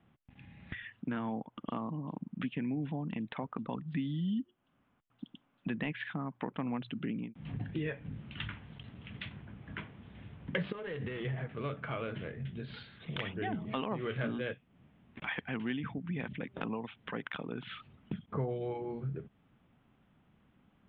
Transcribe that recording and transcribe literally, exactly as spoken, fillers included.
Now uh, we can move on and talk about the the next car Proton wants to bring in. Yeah. I saw that they have a lot of colors, right? Just wondering yeah, a lot if you of, would have uh, that. I, I really hope we have like a lot of bright colors. Gold,